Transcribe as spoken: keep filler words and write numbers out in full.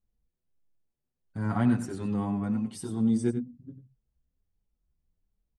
Ee, aynen sezon devamı. Ben on iki sezonu izledim.